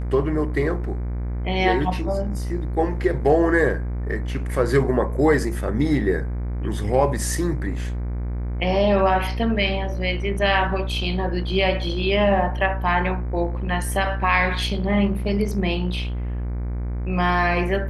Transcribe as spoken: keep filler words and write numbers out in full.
todo o meu tempo. É, e aí eu tinha acabou. esquecido como que é bom, né? É tipo fazer alguma coisa em família, uns hobbies simples. É, eu acho também, às vezes a rotina do dia a dia atrapalha um pouco nessa parte, né? Infelizmente. Mas eu